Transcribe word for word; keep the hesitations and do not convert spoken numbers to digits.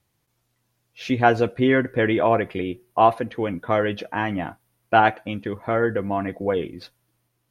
She has appeared periodically, often to encourage Anya back into her demonic ways.